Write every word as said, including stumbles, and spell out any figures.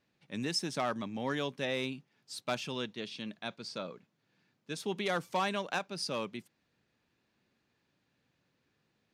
and this is our Memorial Day Special Edition episode. This will be our final episode before